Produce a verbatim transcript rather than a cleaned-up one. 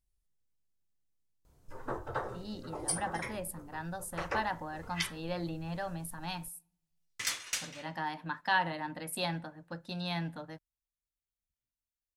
Sí, y el hombre aparte desangrándose para poder conseguir el dinero mes a mes, porque era cada vez más caro, eran trescientos, después quinientos,